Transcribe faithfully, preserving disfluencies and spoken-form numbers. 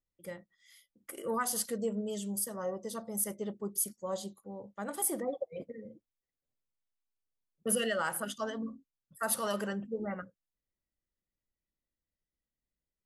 Amiga, que- ou achas que eu devo mesmo, sei lá, eu até já pensei em ter apoio psicológico, pá, não faço ideia. Mas olha lá, sabes qual é, o- sabes qual é o grande problema?